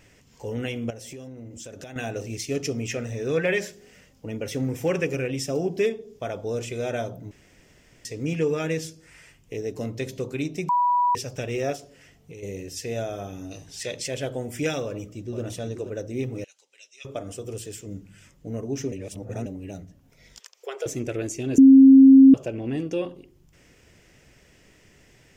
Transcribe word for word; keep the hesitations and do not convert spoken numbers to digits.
con una inversión cercana a los dieciocho millones de dólares, una inversión muy fuerte que realiza U T E para poder llegar a mil hogares eh, de contexto crítico. Esas tareas eh, sea, se, se haya confiado al Instituto Nacional de Cooperativismo y a las cooperativas, para nosotros es un, un orgullo y lo hacemos grande, muy grande. ¿Cuántas intervenciones hasta el momento?